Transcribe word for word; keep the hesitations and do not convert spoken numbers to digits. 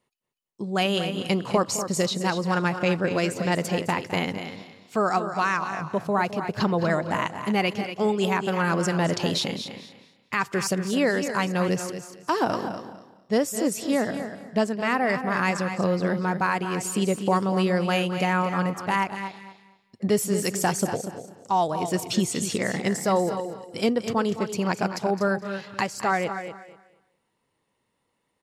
laying in corpse position. That was one of my favorite ways to meditate back then for a while before I could become aware of that, and that it could only happen when I was in meditation. After some years, I noticed, oh, this is here. Doesn't matter if my eyes are closed or if my body is seated formally or laying down on its back. This is accessible always. This piece is here. And so the end of twenty fifteen, like October, I started